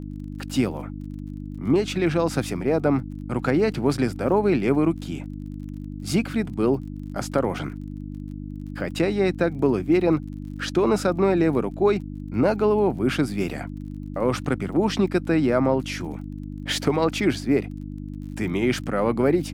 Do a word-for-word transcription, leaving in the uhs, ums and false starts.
к телу. Меч лежал совсем рядом, рукоять возле здоровой левой руки. Зигфрид был осторожен. Хотя я и так был уверен, что он и с одной левой рукой на голову выше зверя. А уж про первушника-то я молчу. Что молчишь, зверь? Ты имеешь право говорить.